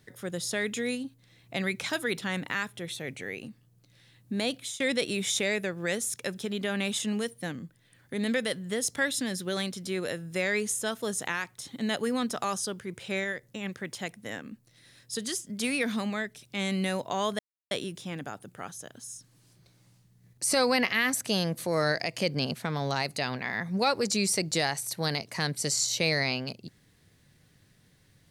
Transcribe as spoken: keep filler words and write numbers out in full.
for the surgery and recovery time after surgery. Make sure that you share the risk of kidney donation with them. Remember that this person is willing to do a very selfless act and that we want to also prepare and protect them. So just do your homework and know all that you can about the process. So when asking for a kidney from a live donor, what would you suggest when it comes to sharing?